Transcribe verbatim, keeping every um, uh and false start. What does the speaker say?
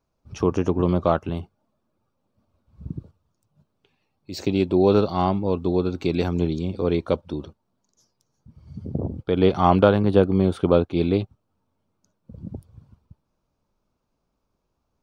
छोटे टुकड़ों में काट लें। इसके लिए दो अदद आम और दो अदद केले हमने लिए और एक कप दूध। पहले आम डालेंगे जग में, उसके बाद केले,